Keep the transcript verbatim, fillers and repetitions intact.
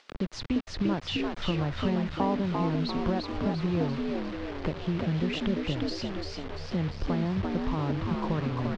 It speaks much for my friend Aldenham's breadth of view that he understood this and planned upon accordingly.